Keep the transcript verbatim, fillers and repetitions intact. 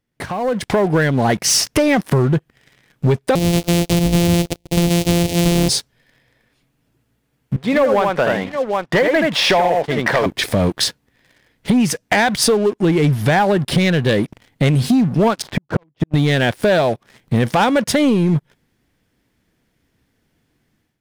college program like Stanford with the... You know, you know one, one thing, thing. You know one David, David Shaw can coach, folks. He's absolutely a valid candidate, and he wants to coach in the N F L. And if I'm a team...